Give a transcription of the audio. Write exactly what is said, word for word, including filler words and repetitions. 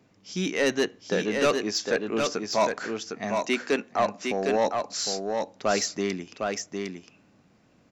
He added that he the dog is fed roasted pork and taken out for walks twice daily. Twice daily.